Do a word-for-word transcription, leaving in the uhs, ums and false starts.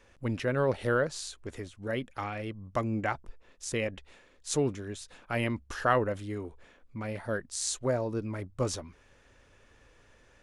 When General Harris, with his right eye bunged up, said, "Soldiers, I am proud of you," my heart swelled in my bosom.